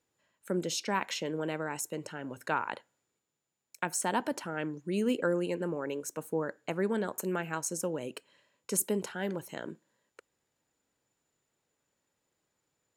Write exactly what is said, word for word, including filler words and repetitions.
from distraction whenever I spend time with God. I've set up a time really early in the mornings before everyone else in my house is awake to spend time with Him.